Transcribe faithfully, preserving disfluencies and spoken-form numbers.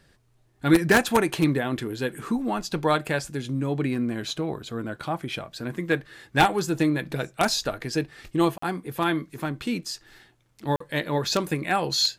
I mean, that's what it came down to, is that who wants to broadcast that there's nobody in their stores or in their coffee shops? And I think that that was the thing that got us stuck, is that, you know, if I'm if I'm if I'm Pete's or or something else,